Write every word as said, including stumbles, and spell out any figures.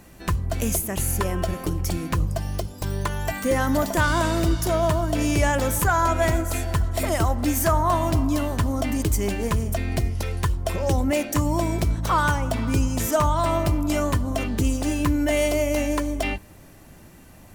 estar siempre contigo. Te amo tanto, ya lo sabes, e ho bisogno di te, come tu hai bisogno